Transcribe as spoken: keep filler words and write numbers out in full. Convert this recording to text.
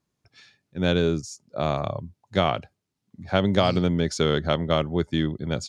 and that is um, God. Having God in the mix of it, having God with you in that